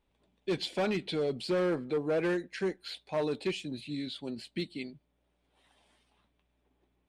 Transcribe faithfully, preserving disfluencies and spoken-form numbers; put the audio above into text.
It's funny to observe the rhetoric tricks politicians use when speaking.